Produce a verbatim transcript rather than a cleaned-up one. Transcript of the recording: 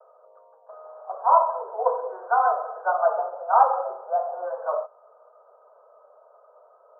Apart from the awesome design, which is unlike anything I've seen yet here in Costa